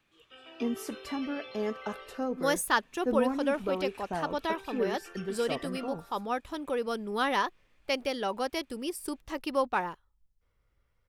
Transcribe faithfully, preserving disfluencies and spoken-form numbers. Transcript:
মই ছাত্ৰ পৰিষদৰ সৈতে কথা পতাৰ সময়ত যদি তুমি মোক সমৰ্থন কৰিব নোৱাৰা তেন্তে লগতে তুমি চুপ থাকিবও পাৰা।